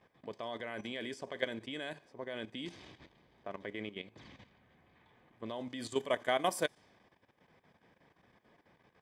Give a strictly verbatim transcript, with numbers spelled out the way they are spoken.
Botar uma granadinha ali só pra garantir, né? Só pra garantir. Tá, não peguei ninguém. Vou dar um bizu pra cá. Nossa,